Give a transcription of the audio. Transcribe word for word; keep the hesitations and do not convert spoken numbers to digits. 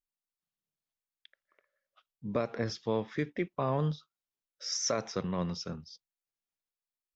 But as for fifty pounds — such a nonsense!